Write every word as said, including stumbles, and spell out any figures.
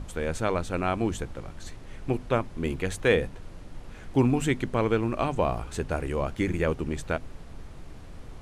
ja salasanaa muistettavaksi. Mutta minkäs teet? Kun musiikkipalvelun avaa, se tarjoaa kirjautumista